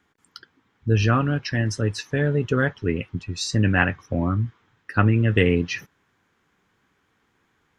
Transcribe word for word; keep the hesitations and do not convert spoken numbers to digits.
The genre translates fairly directly into cinematic form: coming of age.